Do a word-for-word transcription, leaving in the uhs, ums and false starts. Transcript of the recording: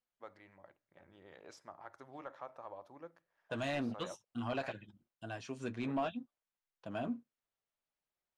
يبقى جرين مايل. يعني اسمع، هكتبه لك حتى هبعته لك. تمام، بص بص انا هقول لك على حاجة. انا هشوف ذا جرين قول لي. مايل. تمام.